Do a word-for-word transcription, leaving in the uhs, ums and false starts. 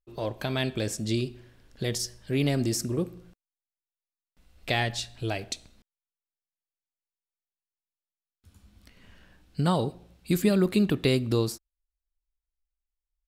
or command plus G. Let's rename this group Catch Light. Now, if you are looking to take those